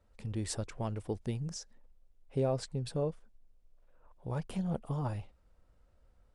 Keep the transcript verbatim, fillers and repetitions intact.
can do such wonderful things, he asked himself. Why cannot I?